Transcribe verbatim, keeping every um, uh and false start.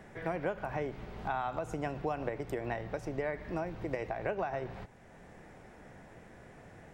Nói rất là hay. À, bác sĩ Nhân quên về cái chuyện này. Bác sĩ Derek nói cái đề tài rất là hay.